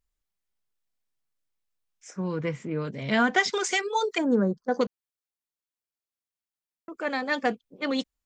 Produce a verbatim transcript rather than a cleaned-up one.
そうですよね。私も専門店には行ったこるかな、なんか、でもい